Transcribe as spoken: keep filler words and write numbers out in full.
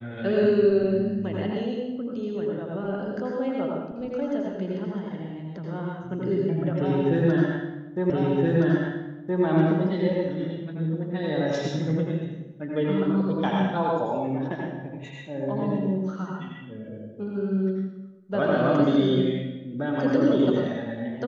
เออ เหมือนอันนี้คุณดีเหมือนแบบว่าเออก็ไม่แบบไม่ค่อยจำเป็นเท่าไหร่อะไรเงี้ยแต่ว่าคนอื่นแบบว่าซื้อมาซื้อมาซื้อมาซื้อมามันก็ไม่ใช่เยอะมันไม่มันก็ไม่ใช่อะไรมันก็ไม่มันไปอ๋มันก็ไปกัดอเข้าของมันนะเอออ๋อไม่ได้ค่ะเอออืมแบบแต่ว่าแต่ว่ามันมีนี้ก็คือมีบ้างมันก็มีคือต้องอยู่กับแหละอะไรเงี้ย